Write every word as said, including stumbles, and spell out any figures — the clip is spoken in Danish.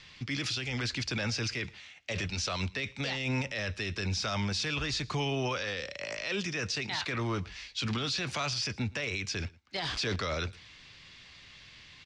en billig forsikring ved at skifte til et andet selskab? Er det den samme dækning? Ja. Er det den samme selvrisiko? Alle de der ting ja. skal du... Så du bliver nødt til at faktisk sætte en dag til, ja. til at gøre det.